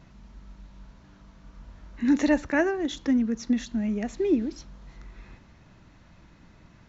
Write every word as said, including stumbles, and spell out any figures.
ну ты рассказываешь что нибудь смешное я смеюсь